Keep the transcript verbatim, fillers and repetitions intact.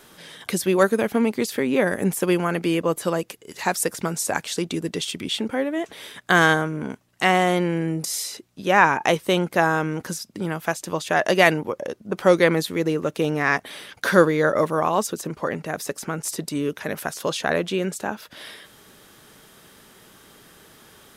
because we work with our filmmakers for a year. And so we want to be able to like have six months to actually do the distribution part of it. Um, and yeah, I think because, um, you know, festival strat, again, the program is really looking at career overall. So it's important to have six months to do kind of festival strategy and stuff.